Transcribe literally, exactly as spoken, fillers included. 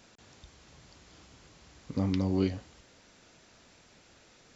нам на вы